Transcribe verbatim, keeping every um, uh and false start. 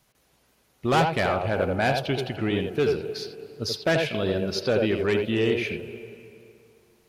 Blackout had a master's degree in physics, especially in the study of radiation.